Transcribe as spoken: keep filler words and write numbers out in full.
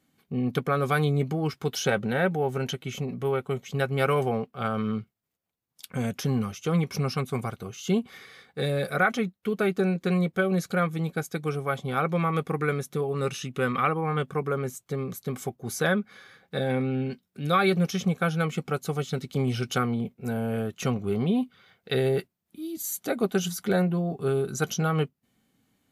to planowanie nie było już potrzebne, było wręcz jakieś, było jakąś nadmiarową um, czynnością, nie przynoszącą wartości. Raczej tutaj ten, ten niepełny Scrum wynika z tego, że właśnie albo mamy problemy z tym ownershipem, albo mamy problemy z tym, z tym fokusem, no a jednocześnie każe nam się pracować nad takimi rzeczami ciągłymi i z tego też względu zaczynamy